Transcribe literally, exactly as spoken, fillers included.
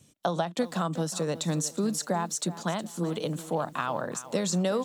Electric composter that turns food scraps to plant food in four hours. There's no